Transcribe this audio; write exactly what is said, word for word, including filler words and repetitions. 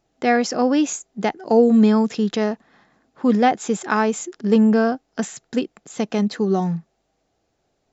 there is always that old male teacher who lets his eyes linger a split second too long